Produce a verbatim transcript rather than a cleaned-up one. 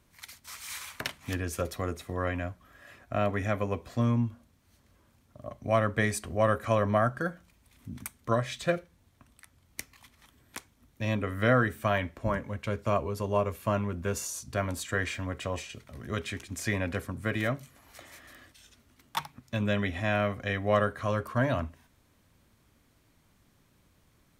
It is, that's what it's for right now. Uh, we have a La Plume uh, water-based watercolor marker, brush tip, and a very fine point, which I thought was a lot of fun with this demonstration, which I'll sh which you can see in a different video. And then we have a watercolor crayon.